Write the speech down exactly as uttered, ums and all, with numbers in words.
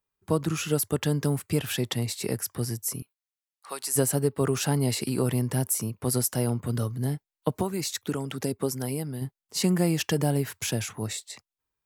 podróż rozpoczętą w pierwszej części ekspozycji. Choć zasady poruszania się i orientacji pozostają podobne, opowieść, którą tutaj poznajemy, sięga jeszcze dalej w przeszłość.